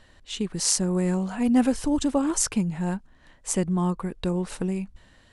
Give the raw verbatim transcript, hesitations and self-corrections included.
"She was so ill, I never thought of asking her," said Margaret dolefully.